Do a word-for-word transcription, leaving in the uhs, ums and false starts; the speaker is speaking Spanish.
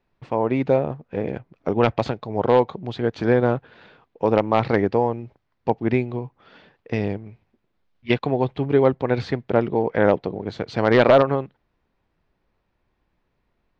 favoritas. Eh, algunas pasan como rock, música chilena, otras más reggaetón, pop gringo. em, y es como costumbre igual poner siempre algo en el auto, como que se, se me haría raro, ¿no?